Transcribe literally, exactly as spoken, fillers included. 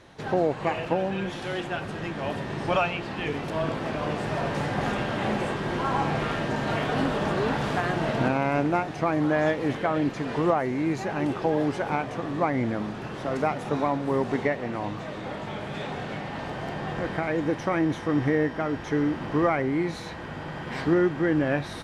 Four platforms. There is that to think of. What I need to do is and that train there is going to Grays and calls at Rainham. So that's the one we'll be getting on. Okay, the trains from here go to Grays, Shrewsbury Ness,